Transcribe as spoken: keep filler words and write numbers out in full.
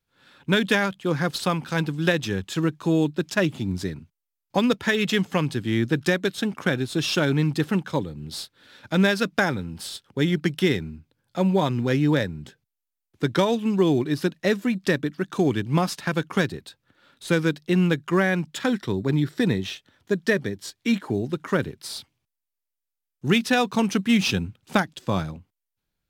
No doubt you'll have some kind of ledger to record the takings in. On the page in front of you, the debits and credits are shown in different columns, and there's a balance where you begin and one where you end. The golden rule is that every debit recorded must have a credit, so that in the grand total when you finish, the debits equal the credits. Retail Contribution Fact File.